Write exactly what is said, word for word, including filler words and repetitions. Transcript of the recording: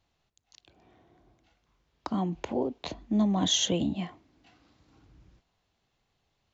компот на машине